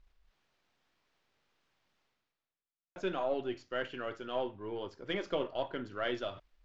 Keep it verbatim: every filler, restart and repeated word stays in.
That's an old expression, or it's an old rule. It's, I think it's called Occam's razor.